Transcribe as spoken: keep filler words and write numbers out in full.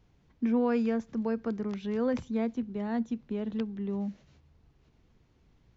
джой я с тобой подружилась я тебя теперь люблю